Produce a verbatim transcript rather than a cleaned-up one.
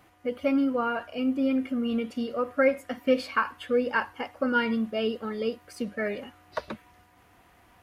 The Keniwa Indian Community operates a fish hatchery at Pequea Mining Bay on Lake Superior.